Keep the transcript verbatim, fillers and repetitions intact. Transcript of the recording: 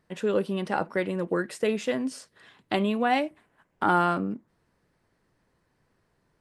actually looking into upgrading the workstations anyway. Um,